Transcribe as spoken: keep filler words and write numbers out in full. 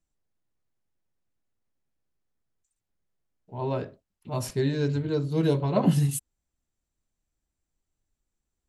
Vallahi askeri ücreti biraz zor yapar ama neyse.